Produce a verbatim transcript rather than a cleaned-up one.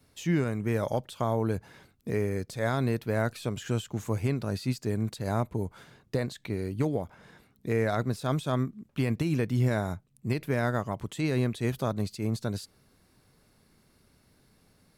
Syrien ved at optravle øh, terrornetværk, som så skulle forhindre i sidste ende terror på dansk øh, jord. Øh, Ahmed Samsam bliver en del af de her netværker, rapporterer hjem til efterretningstjenesterne.